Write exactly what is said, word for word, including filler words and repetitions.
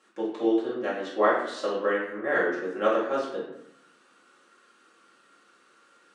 People told him that his wife was celebrating her marriage with another husband.